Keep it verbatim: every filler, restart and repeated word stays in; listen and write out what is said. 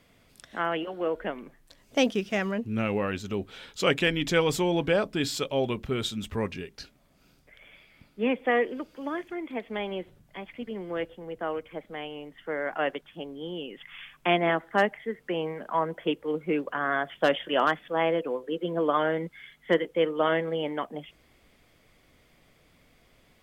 Oh, you're welcome. Thank you, Cameron. No worries at all. So can you tell us all about this Older Persons Project? Yeah, so look, Lifeline Tasmania has actually been working with older Tasmanians for over ten years, and our focus has been on people who are socially isolated or living alone so that they're lonely and not necessarily